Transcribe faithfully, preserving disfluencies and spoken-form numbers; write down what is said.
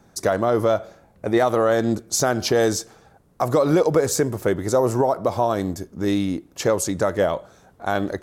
It's game over. At the other end, Sanchez. I've got a little bit of sympathy because I was right behind the Chelsea dugout, and